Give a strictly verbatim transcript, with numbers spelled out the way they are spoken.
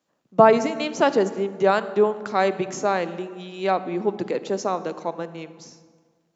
By using names such as Lim Denan Denon Cai Bixia and Lim Yi Yap, we hope to capture some of the common names.